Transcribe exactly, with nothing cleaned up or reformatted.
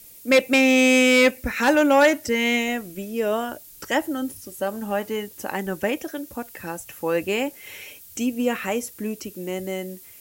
Mep, mep. Hallo Leute, wir treffen uns zusammen heute zu einer weiteren Podcast-Folge, die wir heißblütig nennen,